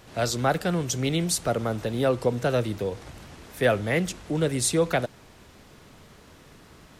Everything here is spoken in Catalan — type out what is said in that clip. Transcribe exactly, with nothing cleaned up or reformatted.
Es marquen uns mínims per mantenir el compte d'editor, fer almenys una edició cada